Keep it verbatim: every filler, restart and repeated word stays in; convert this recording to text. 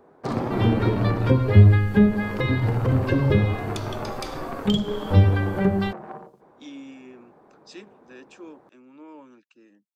Y sí, de hecho, en uno en el que